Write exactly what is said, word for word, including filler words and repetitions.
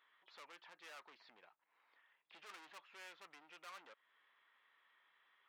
석을 차지하고 있습니다. 기존 의석수에서 민주당은